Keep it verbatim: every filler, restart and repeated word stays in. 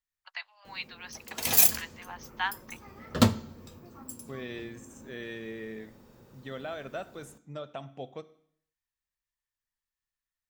Muy duro, así que me sorprende bastante. Pues eh, yo la verdad, pues no, tampoco